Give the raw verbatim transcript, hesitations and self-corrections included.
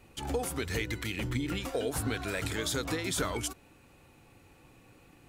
Of met hete piripiri of met lekkere satésaus.